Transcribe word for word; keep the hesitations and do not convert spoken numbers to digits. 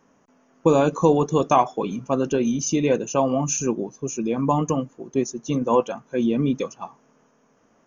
布莱克沃特大火引发的这一系列的伤亡事故促使联邦政府对此尽早展开严密调查。